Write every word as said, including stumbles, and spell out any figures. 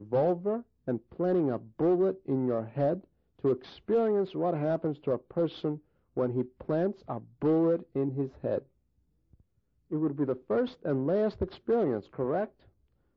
vulva and planting a bullet in your head to experience what happens to a person when he plants a bullet in his head. It would be the first and last experience, correct?